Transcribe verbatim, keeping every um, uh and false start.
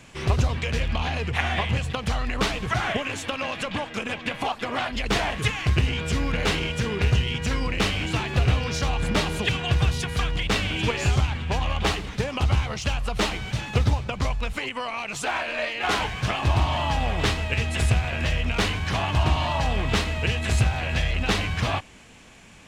I'm drunk and hit my head. A pistol turning red. When it's the Lords of Brooklyn, if you fuck around, you're dead. E to the E to the G to the E's like the lone shark's muscle. You will bust your fucking knees. With a rock or a bite in my parish, that's a fight. The court, the Brooklyn Fever on a Saturday night. Come on, it's a Saturday night. Come on, it's a Saturday night. Come